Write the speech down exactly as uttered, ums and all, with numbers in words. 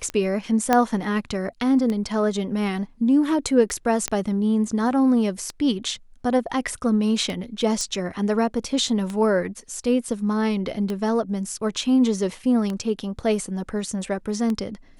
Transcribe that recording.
Shakespeare, himself an actor and an intelligent man, knew how to express by the means not only of speech, but of exclamation, gesture, and the repetition of words, states of mind and developments or changes of feeling taking place in the persons represented.